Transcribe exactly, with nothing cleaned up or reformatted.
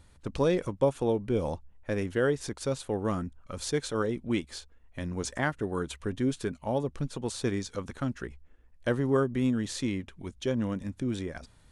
The play of Buffalo Bill had a very successful run of six or eight weeks, and was afterwards produced in all the principal cities of the country, everywhere being received with genuine enthusiasm.